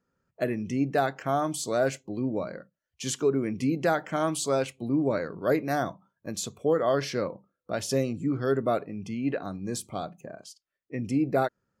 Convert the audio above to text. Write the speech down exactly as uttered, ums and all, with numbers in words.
at Indeed.com slash Blue Wire. Just go to Indeed.com slash Blue Wire right now and support our show by saying you heard about Indeed on this podcast. Indeed.